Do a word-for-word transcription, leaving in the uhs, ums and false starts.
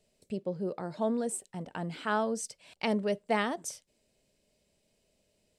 people who are homeless and unhoused. And with that,